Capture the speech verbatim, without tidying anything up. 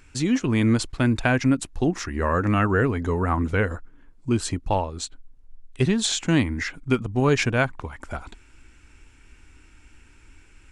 It's usually in Miss Plantagenet's poultry yard, and I rarely go round there." Lucy paused. "It is strange that the boy should act like that."